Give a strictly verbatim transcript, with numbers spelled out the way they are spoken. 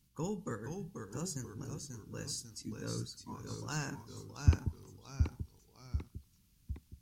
Goldberg, Goldberg doesn't, Goldberg doesn't listen to those on the left.